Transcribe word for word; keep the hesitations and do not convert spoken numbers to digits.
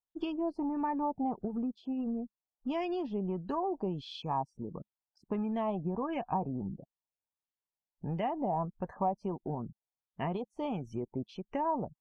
ее за мимолетное увлечение, и они жили долго и счастливо, вспоминая героя Оринда. «Да-да», — подхватил он, — «а рецензии ты читала?